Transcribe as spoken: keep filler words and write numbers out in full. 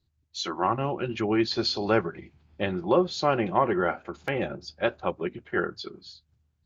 Serrano enjoys his celebrity and loves signing autographs for fans at public appearances.